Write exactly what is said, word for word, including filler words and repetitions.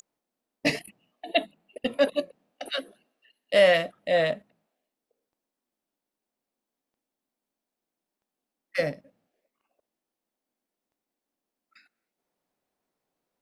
ええ、ええ、ええ。